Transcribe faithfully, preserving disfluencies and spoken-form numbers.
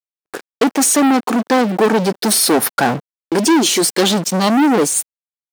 Это самая крутая в городе тусовка. Где еще, скажите на милость,